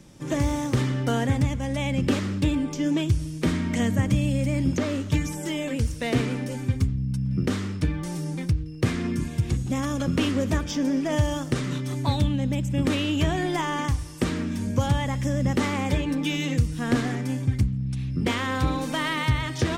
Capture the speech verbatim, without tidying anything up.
Fell, but I never let it get into me, 'cause I didn't take you serious, baby. Now to be without your love only makes me realize what I could have had in you, honey. Now that you're